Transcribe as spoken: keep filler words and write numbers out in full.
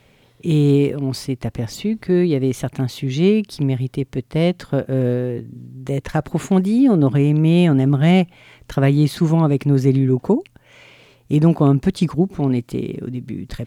Et on s'est aperçu qu'il y avait certains sujets qui méritaient peut-être euh, d'être approfondis. On aurait aimé, on aimerait travailler souvent avec nos élus locaux. Et donc, en petit groupe, on était au début très